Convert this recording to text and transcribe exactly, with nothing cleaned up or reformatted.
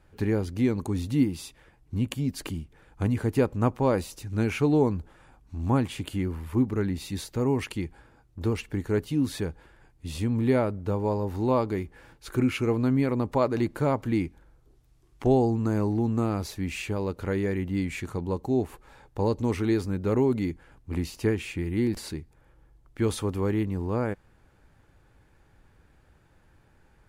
Тряс Генку: здесь, Никитский, они хотят напасть на эшелон. Мальчики выбрались из сторожки, дождь прекратился, земля отдавала влагой, с крыши равномерно падали капли. Полная луна освещала края редеющих облаков, полотно железной дороги, блестящие рельсы. Пес во дворе не лаял.